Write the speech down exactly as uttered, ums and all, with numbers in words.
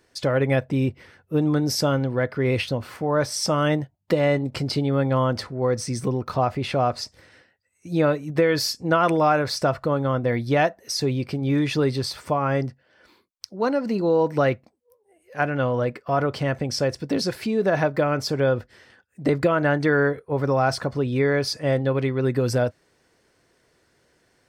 starting at the Unmunsan Recreational Forest sign, then continuing on towards these little coffee shops. You know, there's not a lot of stuff going on there yet, so you can usually just find one of the old, like, I don't know, like auto camping sites, but there's a few that have gone sort of, they've gone under over the last couple of years and nobody really goes out.